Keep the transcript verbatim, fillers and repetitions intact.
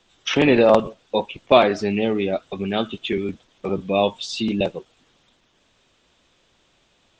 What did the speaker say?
Trinidad occupies an area of an altitude of above sea level.